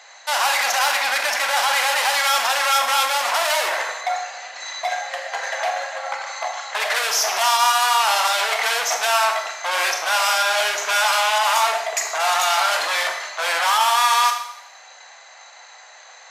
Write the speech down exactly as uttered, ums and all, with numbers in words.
Herkese herkese herkese Hari Hari Hari Ram Hari Ram Ram Ram Hari Hari. Hare Krishna Hare Krishna Krishna Krishna Hare Hare Ram.